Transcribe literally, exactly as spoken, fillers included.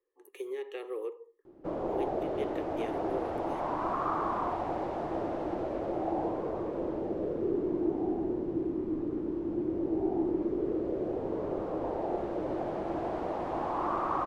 Kenyatta Road, ngwec pi mita pyera aboro angwen.